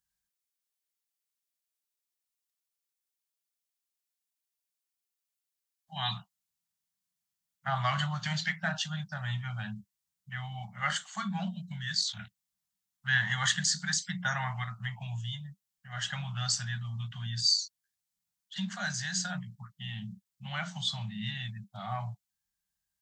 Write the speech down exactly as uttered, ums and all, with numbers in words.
Pô, a a Loud eu botei uma expectativa ali também, viu, velho? Eu, eu acho que foi bom no começo. É, eu acho que eles se precipitaram agora também com o Vini. Eu acho que a mudança ali do, do Twist tinha que fazer, sabe? Porque não é a função dele e tal.